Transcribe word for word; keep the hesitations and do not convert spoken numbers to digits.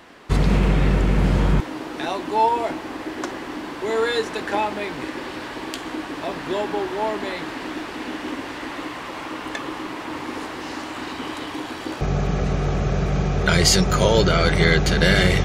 Al Gore, where is the coming of global warming? Nice and cold out here today.